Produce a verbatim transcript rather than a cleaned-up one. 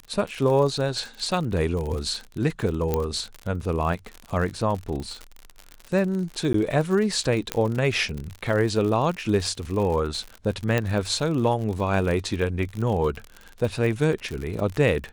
Such laws as Sunday laws, liquor laws, and the like are examples. Then, too, every state or nation carries a large list of laws that men have so long violated and ignored that they virtually are dead.